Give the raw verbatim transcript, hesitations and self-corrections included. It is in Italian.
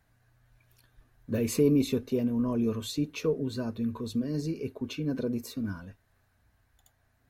Dai semi si ottiene un olio rossiccio usato in cosmesi e cucina tradizionale.